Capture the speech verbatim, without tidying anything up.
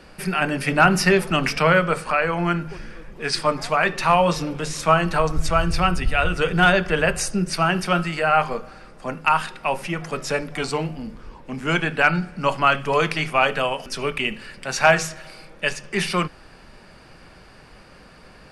An den Finanzhilfen und Steuerbefreiungen ist von zweitausend bis zweitausendzweiundzwanzig, also innerhalb der letzten zweiundzwanzig Jahre, von acht auf vier Prozent gesunken und würde dann nochmal deutlich weiter zurückgehen. Das heißt, es ist schon